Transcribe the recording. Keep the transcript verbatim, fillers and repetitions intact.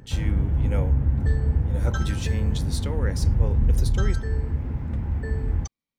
you, you know, you know, how could you change the story? I said, well, if the story is